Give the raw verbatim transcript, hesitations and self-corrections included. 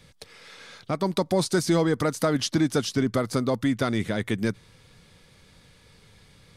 Na tomto poste si ho vie predstaviť štyridsaťštyri percent opýtaných, aj keď net...